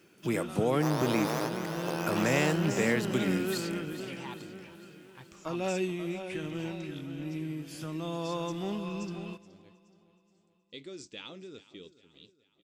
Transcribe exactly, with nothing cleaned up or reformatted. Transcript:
We are born believing. A man bears beliefs. It goes down to the field for me.